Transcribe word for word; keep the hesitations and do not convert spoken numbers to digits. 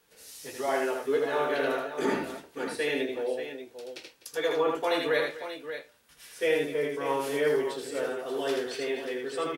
It's dried enough to do it. Now I got a, my sanding pole. I got one twenty grit sanding paper on there, which is a, a lighter sandpaper. Some